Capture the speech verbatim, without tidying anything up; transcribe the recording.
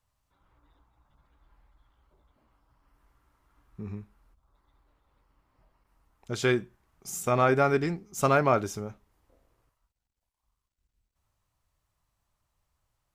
Hı hı. Ha şey, sanayiden dediğin sanayi mahallesi mi?